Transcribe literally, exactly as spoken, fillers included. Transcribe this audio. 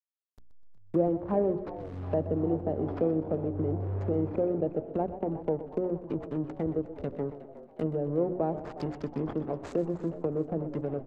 We are encouraged that the Minister is showing commitment to ensuring that the platform fulfills its intended purpose and the robust distribution of services for locally developed